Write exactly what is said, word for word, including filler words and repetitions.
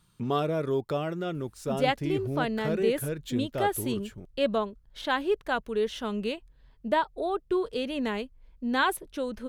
મારા રોકાણના નુકસાનથી હું ખરેખર ચિંતાતુર છું। এবং শাহিদ কাপুরের সঙ্গে the O two এরিনায় Naz Chowdhury